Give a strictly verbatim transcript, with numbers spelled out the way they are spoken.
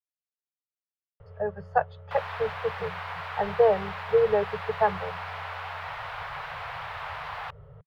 over such treacherous footing, and then reloaded the gunboat.